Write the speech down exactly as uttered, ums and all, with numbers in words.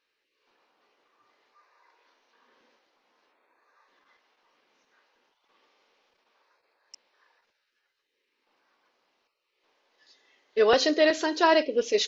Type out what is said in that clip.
Eu acho interessante a área que você